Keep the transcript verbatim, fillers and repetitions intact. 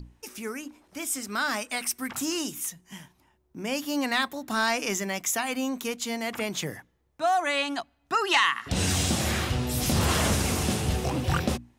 Fury, this is my expertise. Making an apple pie is an exciting kitchen adventure. Boring. Booyah!